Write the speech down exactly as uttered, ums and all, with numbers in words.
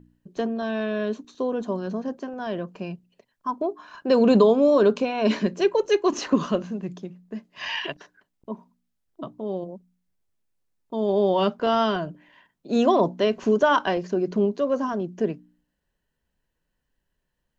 둘째 날 숙소를 정해서 셋째 날 이렇게 하고 근데 우리 너무 이렇게 찔꼬찔꼬치고 가는 느낌인데. 어. 어. 어어 약간 이건 어때? 구자 아니 저기 동쪽에서 한 이틀 있